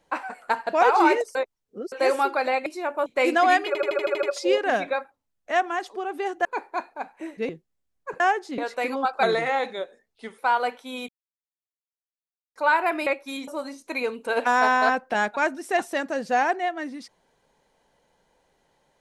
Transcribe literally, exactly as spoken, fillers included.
Pode tá isso. Eu tenho uma colega que já postei. E não é mentira. É mais pura verdade. verdade. Eu tenho uma colega que fala que claramente aqui sou dos trinta. Ah, tá. Quase dos sessenta já, né? Mas diz